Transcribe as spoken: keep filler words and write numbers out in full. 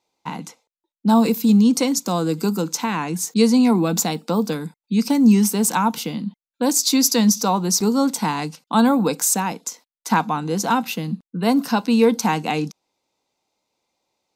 Add. Now, if you need to install the Google Tags using your website builder, you can use this option. Let's choose to install this Google Tag on our Wix site. Tap on this option, then copy your tag I D.